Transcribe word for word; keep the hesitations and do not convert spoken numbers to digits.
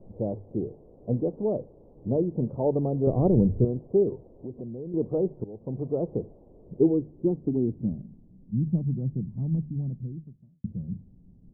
Cashier. And guess what? Now you can call them on your auto insurance too, with the Name Your Price tool from Progressive. It works just the way it sounds. You tell Progressive how much you want to pay for car insurance,